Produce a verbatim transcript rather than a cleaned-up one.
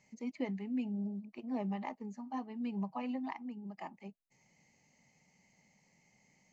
dưới thuyền với mình, cái người mà đã từng xông pha với mình mà quay lưng lại mình mà cảm thấy